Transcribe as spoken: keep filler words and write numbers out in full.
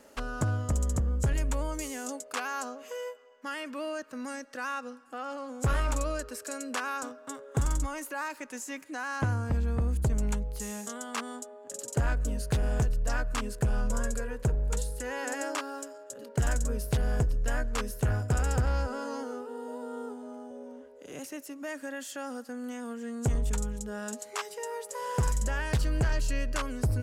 Малибу меня украл, Малибу это мой трабл, Малибу это скандал, мой страх это сигнал. Я живу в темноте, это так низко, это так низко. Мой город опустела, это так быстро, это так быстро. Если тебе хорошо, то мне уже нечего ждать. Да, чем дальше иду, мне становится